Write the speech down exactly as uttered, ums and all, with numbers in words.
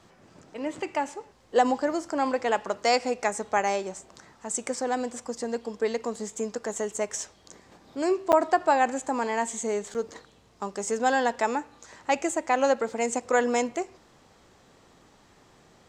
En este caso, la mujer busca un hombre que la proteja y case para ellas, así que solamente es cuestión de cumplirle con su instinto, que es el sexo. No importa pagar de esta manera si se disfruta, aunque si es malo en la cama, hay que sacarlo de preferencia cruelmente